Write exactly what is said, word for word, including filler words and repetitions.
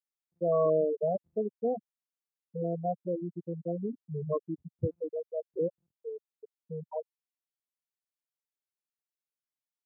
So that's pretty cool. And that's what we've been doing. We hope you can take a look at this.